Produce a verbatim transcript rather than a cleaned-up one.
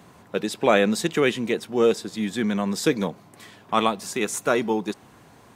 a display, and the situation gets worse as you zoom in on the signal. I'd like to see a stable display